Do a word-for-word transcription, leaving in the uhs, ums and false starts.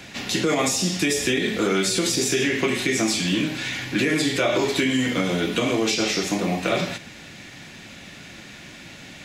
qui peuvent ainsi tester euh, sur ces cellules productrices d'insuline les résultats obtenus euh, dans nos recherches fondamentales.